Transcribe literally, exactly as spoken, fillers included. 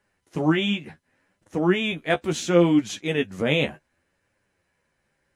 three, three episodes in advance.